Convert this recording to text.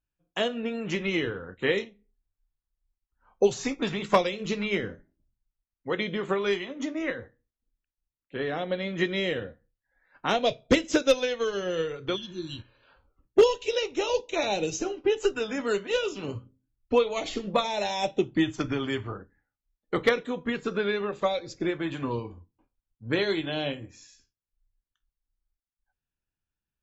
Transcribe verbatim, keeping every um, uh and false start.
an engineer, ok? Ou simplesmente fala engineer. What do you do for a living? Engineer. Okay, I'm an engineer. I'm a pizza deliverer. Delivery. Pô, que legal, cara. Você é um pizza deliverer mesmo? Pô, eu acho um barato pizza deliverer. Eu quero que o pizza deliverer fale, escreva aí de novo. Very nice.